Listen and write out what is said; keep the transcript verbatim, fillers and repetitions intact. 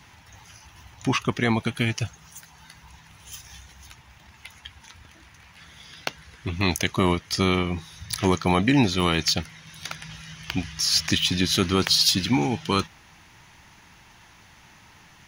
Пушка прямо какая-то. Угу, такой вот э, локомобиль называется. С тысяча девятьсот двадцать седьмого по